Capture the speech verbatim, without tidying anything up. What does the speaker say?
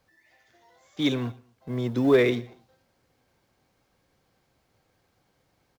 Фильм «Мидуэй».